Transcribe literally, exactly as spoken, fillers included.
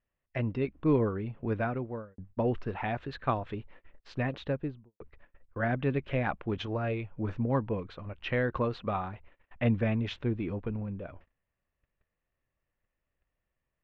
And Dick Bewery, without a word, bolted half his coffee, snatched up his book, grabbed at a cap which lay, with more books, on a chair close by, and vanished through the open window.